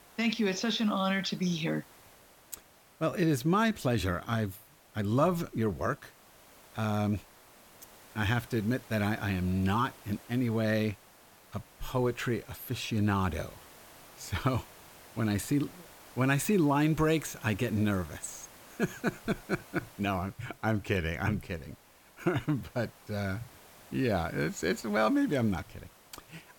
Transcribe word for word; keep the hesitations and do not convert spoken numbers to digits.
Thank you. It's such an honor to be here. Well, it is my pleasure. I've I love your work. Um, I have to admit that I, I am not in any way a poetry aficionado. So when I see when I see line breaks, I get nervous. No, I'm I'm kidding. I'm kidding. But uh, yeah, it's it's well, maybe I'm not kidding.